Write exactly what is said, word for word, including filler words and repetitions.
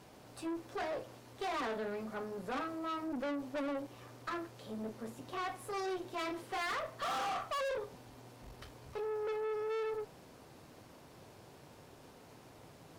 to play. Gathering crumbs along the way. Out came the pussycat, sleek and fat. Oh! The moon.